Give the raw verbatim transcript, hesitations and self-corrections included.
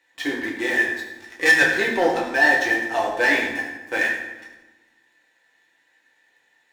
two begins, and the people imagine a vain thing.